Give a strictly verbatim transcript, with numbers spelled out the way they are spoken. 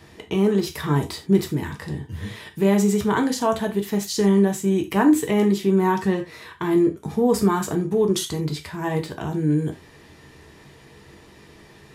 Ähnlichkeit mit Merkel. Mhm. Wer sie sich mal angeschaut hat, wird feststellen, dass sie ganz ähnlich wie Merkel ein hohes Maß an Bodenständigkeit, an